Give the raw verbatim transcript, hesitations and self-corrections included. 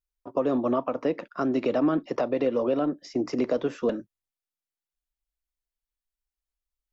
Napoleon Bonapartek handik eraman eta bere logelan zintzilikatu zuen.